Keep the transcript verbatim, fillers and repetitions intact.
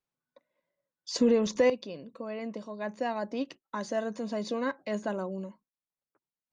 Zure usteekin koherente jokatzeagatik haserretzen zaizuna ez da laguna.